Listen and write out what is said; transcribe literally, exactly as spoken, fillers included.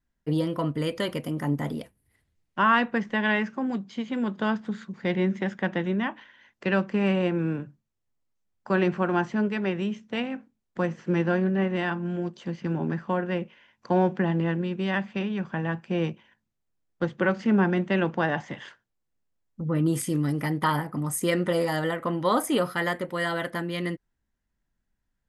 bien completo y que te encantaría. Ay, pues te agradezco muchísimo todas tus sugerencias, Catalina. Creo que mm, con la información que me diste, pues me doy una idea muchísimo mejor de cómo planear mi viaje y ojalá que pues próximamente lo pueda hacer. Buenísimo, encantada, como siempre, de hablar con vos y ojalá te pueda ver también en